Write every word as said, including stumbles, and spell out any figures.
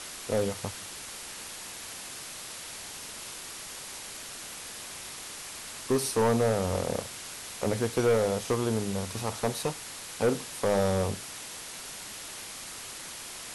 ايوه فاهم. بص هو انا انا كده كده شغلي من تسعة لخمسة. حلو. ف